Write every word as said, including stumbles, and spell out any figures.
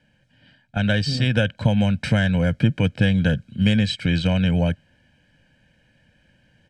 And I mm. see that common trend where people think that ministry is only what